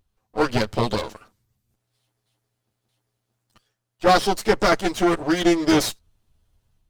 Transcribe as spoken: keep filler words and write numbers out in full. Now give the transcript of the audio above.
or get pulled over. Josh, let's get back into it, reading this